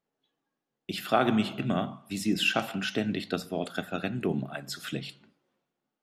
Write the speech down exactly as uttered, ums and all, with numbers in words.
Ich frage mich immer, wie Sie es schaffen, ständig das Wort Referendum einzuflechten.